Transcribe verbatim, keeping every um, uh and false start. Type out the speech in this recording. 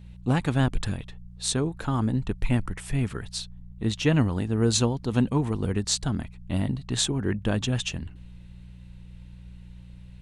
Lack of appetite, so common to pampered favorites, is generally the result of an overloaded stomach and disordered digestion.